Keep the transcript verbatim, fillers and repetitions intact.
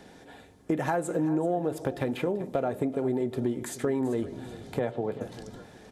It has enormous potential, but I think that we need to be extremely careful with it.